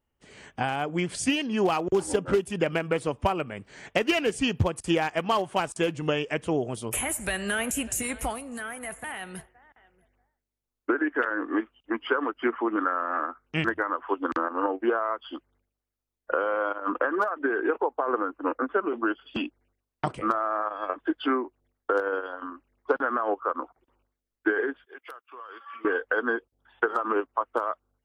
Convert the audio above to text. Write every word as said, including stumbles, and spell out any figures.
Uh, we've seen you are separating the members of parliament. Kesben ninety-two point nine F M. Very kind. We share my phone in a Megana phone and we are um and now the Yoko Parliament and celebrate see. Okay. Na situ um Tena Okano. There is a chapter is here and it's a pata